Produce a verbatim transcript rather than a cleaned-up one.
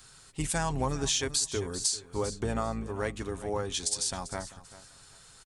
He found one of the ship's stewards who had been on the regular voyages to South Africa.